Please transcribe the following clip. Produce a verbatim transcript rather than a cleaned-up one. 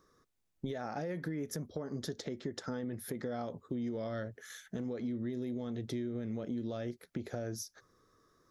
Yeah, I agree. It's important to take your time and figure out who you are and what you really want to do and what you like, because